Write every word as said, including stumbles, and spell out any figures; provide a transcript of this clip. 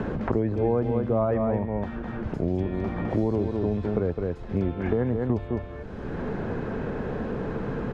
proizvodnji gajimo u kukuruz, suncokret i pšenicu.